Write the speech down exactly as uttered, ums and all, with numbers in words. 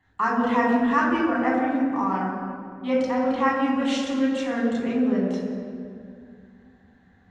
I would have you happy wherever you are, yet I would have you wish to return to England.